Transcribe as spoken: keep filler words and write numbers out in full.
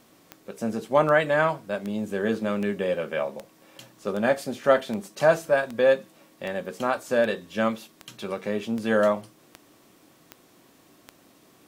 But since it's one right now, that means there is no new data available. So the next instructions test that bit, and if it's not set, it jumps to location zero.